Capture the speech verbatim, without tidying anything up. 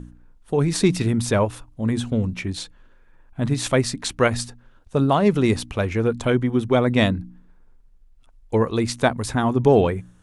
for he seated himself on his haunches, and his face expressed the liveliest pleasure that Toby was well again, or at least that was how the boy,